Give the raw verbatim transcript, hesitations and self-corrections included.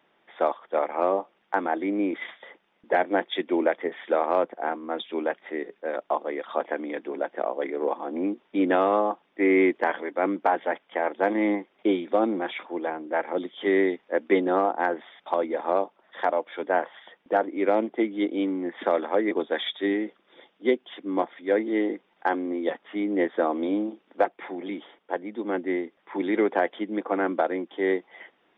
ساختارها عملی نیست. در نتیجه دولت اصلاحات، اما از دولت آقای خاتمی یا دولت آقای روحانی، اینا به تقریبا بزک کردن ایوان مشغولن، در حالی که بنا از پایه ها خراب شده است. در ایران طی این سالهای گذشته یک مافیای امنیتی، نظامی و پولی پدید اومده. پولی رو تاکید میکنم برای اینکه